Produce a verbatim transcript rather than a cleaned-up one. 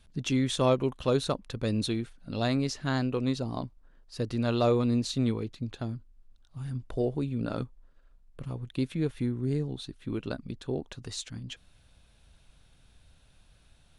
The Jew sidled close up to Ben-Zoof, and laying his hand on his arm, said in a low and insinuating tone, "I am poor, you know, but I would give you a few reals if you would let me talk to this stranger."